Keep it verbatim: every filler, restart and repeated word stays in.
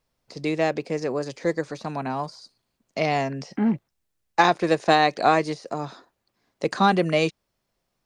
to do that because it was a trigger for someone else, and Mm. after the fact, I just ugh, the condemnation